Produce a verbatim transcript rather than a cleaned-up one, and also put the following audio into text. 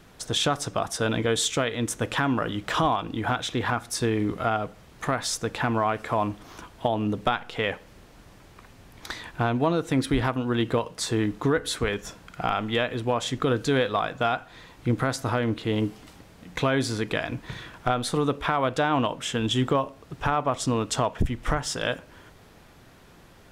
the shutter button and go straight into the camera. You can't. You actually have to uh, press the camera icon on the back here. And one of the things we haven't really got to grips with um, yet is whilst you've got to do it like that, you can press the home key and it closes again. Um, sort of the power down options, you've got the power button on the top. If you press it,